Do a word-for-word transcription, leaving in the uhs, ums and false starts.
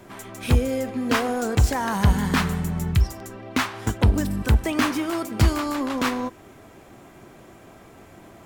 Hypnotized with the things you do.